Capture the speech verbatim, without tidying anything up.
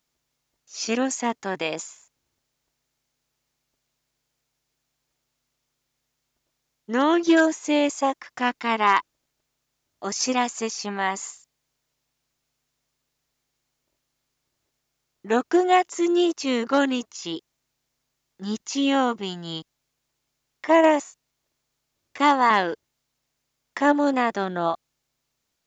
城里です。農業政策課からお知らせします。ろくがつにじゅうごにち、日曜日に、カラス、カワウ、カモなどの